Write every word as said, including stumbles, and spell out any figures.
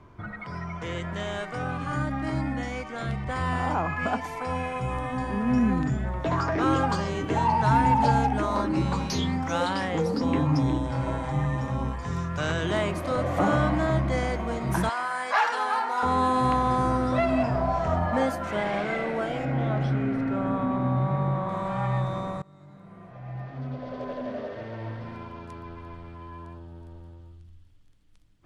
It never had been made like that before. Mm. Only the night longing cries for more. Her legs stood firm, the dead wind sighed come on. Mist fell away, now she's gone.